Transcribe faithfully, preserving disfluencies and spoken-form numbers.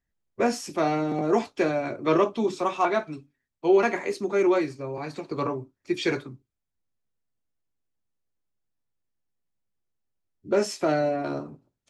بس فرُحت جرّبته والصراحة عجبني، هو نجح اسمه كايرو وايز لو عايز تروح تجرّبه، في في شيراتون. بس ف